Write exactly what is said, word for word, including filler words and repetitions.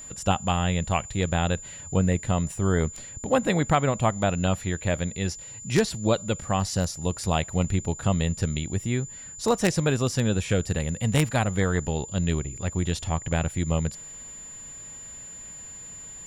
stop by and talk to you about it when they come through. But one thing we probably don't talk about enough here, Kevin, is just what the process looks like when people come in to meet with you. So let's say somebody's listening to the show today and, and they've got a variable annuity, like we just talked about a few moments